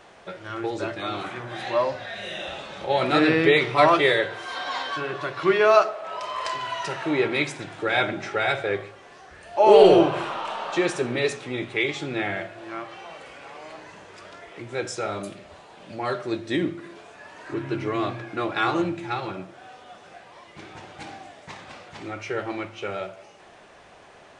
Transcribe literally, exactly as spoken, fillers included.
Now pulls it down. As well. Oh, another big, big huck here. To Takuya. Takuya makes the grab in traffic. Oh, oh just a miscommunication there. Yeah. I think that's um, Mark Leduc with the drop. No, Alan Cowan. I'm not sure how much. Uh,